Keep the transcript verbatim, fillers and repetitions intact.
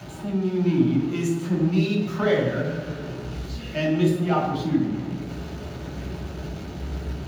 The thing you need is to need prayer and miss the opportunity.